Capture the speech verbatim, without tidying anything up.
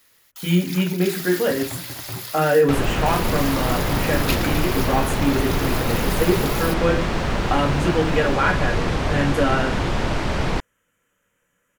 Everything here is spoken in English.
He he makes a great play. It's, uh, it was a shot from uh, from Sheffield D. Bobrovsky was able to make the initial save from Kerfoot. Um, he's able to get a whack at it, and uh,